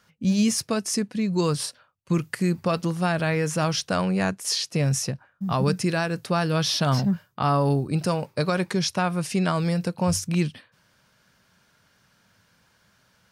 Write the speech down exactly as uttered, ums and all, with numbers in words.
E isso pode ser perigoso, porque pode levar à exaustão e à desistência, uhum. ao atirar a toalha ao chão. Ao... Então, agora que eu estava finalmente a conseguir